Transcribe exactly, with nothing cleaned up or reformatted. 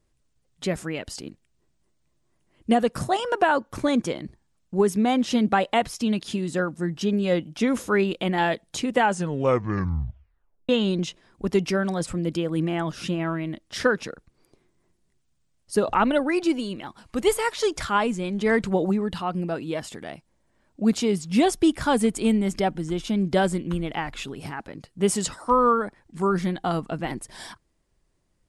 Jeffrey Epstein. Now, the claim about Clinton was mentioned by Epstein accuser Virginia Giuffre in a two thousand eleven exchange with a journalist from the Daily Mail, Sharon Churcher. So I'm going to read you the email. But this actually ties in, Jared, to what we were talking about yesterday, which is just because it's in this deposition doesn't mean it actually happened. This is her version of events.